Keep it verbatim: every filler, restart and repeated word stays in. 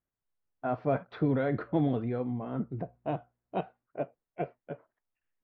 A facturar como Dios manda.